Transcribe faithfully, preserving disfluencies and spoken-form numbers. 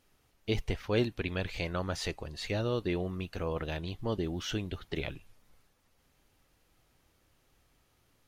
Este fue el primer genoma secuenciado de un microorganismo de uso industrial.